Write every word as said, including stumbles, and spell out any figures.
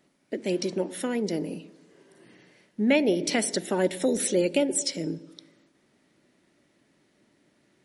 But they did not find any. Many testified falsely against him.